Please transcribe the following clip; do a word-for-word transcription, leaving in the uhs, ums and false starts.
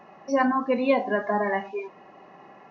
Ella no quería tratar a la gente.